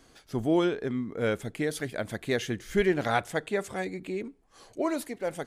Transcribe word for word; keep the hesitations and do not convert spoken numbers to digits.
sowohl im äh, Verkehrsrecht ein Verkehrsschild für den Radverkehr freigegeben und es gibt ein Verkehrsrecht